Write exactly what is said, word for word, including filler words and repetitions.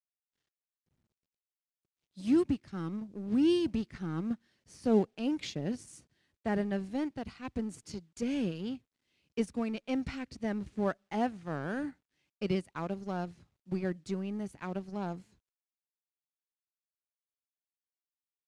You become, we become so anxious that an event that happens today is going to impact them forever. It is out of love. We are doing this out of love.